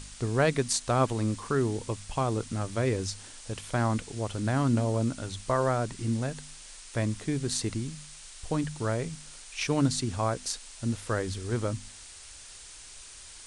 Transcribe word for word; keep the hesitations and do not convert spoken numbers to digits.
The ragged, starveling crew of pilot Narvaez had found what are now known as Burrard Inlet, Vancouver City, Point Grey, Shaughnessy Heights and the Fraser River.